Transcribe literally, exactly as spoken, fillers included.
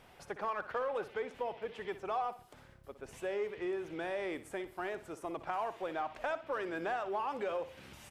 To Connor Curl as baseball pitcher gets it off, but the save is made. Saint Francis on the power play now, peppering the net. Longo